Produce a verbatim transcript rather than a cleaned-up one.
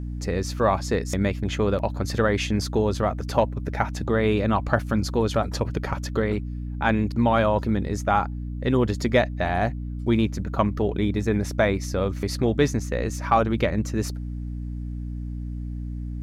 is for us, it's in making sure that our consideration scores are at the top of the category and our preference scores are at the top of the category. And my argument is that in order to get there, we need to become thought leaders in the space of small businesses. How do we get into this